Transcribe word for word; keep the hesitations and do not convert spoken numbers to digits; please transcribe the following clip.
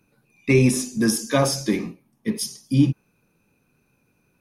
Tastes disgusting. It's eaten.